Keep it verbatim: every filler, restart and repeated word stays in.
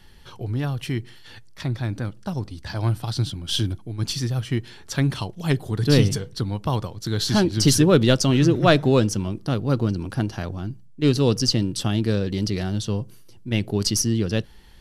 我们要去看看到底台湾发生什么事呢？我们其实要去参考外国的记者怎么报道这个事情是不是，其实会比较重要，就是外国人怎么到底外国人怎么看台湾。例如说我之前传一个连结给他，就说美国其实有在